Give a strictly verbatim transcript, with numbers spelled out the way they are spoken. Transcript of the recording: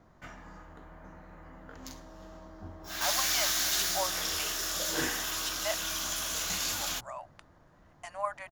I went in, she ordered me. She met me with a rope and ordered